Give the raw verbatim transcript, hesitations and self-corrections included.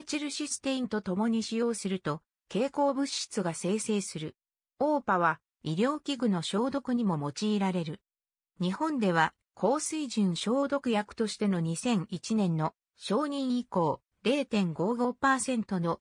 チルシステインと共に使用すると、蛍光物質が生成する。オーパは医療器具の消毒にも用いられる。日本では高水準消毒薬としてのにせんいちねんの承認以降 れいてんごごパーセント の